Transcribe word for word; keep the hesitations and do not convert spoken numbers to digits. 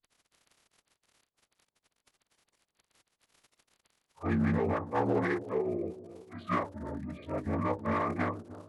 Ay, mi lugar favorito es la playa, extraño la playa.